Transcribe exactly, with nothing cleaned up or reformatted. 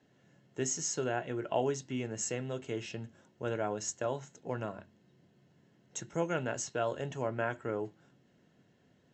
This is so that it would always be in the same location whether I was stealthed or not. To program that spell into our macro,